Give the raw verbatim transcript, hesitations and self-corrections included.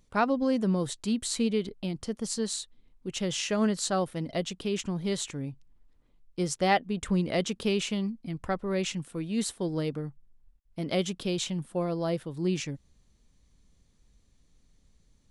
Probably the most deep-seated antithesis which has shown itself in educational history is that between education in preparation for useful labor and education for a life of leisure.